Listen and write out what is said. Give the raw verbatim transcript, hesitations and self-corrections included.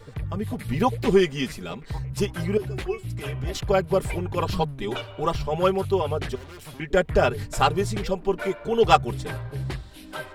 আমি খুব বিরক্ত হয়ে গিয়েছিলাম যে ইউরেকা ফোর্বসকে বেশ কয়েকবার ফোন করা সত্ত্বেও ওরা সময় মতো আমার জলের ফিল্টারটার সার্ভিসিং সম্পর্কে কোনো গা করছে না।